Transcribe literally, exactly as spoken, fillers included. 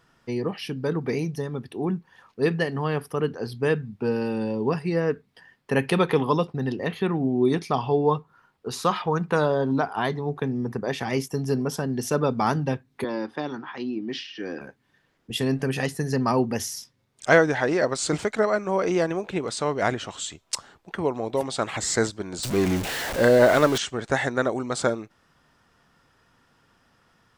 ما يروحش بباله بعيد زي ما بتقول، ويبدأ إن هو يفترض أسباب آه، وهي تركبك الغلط من الآخر، ويطلع هو الصح، وأنت لأ عادي ممكن ما تبقاش عايز تنزل مثلا لسبب عندك آه، فعلا حقيقي، مش مش إن أنت مش عايز تنزل معاه وبس. ايوه دي حقيقة، بس الفكرة بقى ان هو ايه، يعني ممكن يبقى السبب عالي شخصي، ممكن يبقى الموضوع مثلا حساس بالنسبة لي. آه انا مش مرتاح ان انا اقول مثلا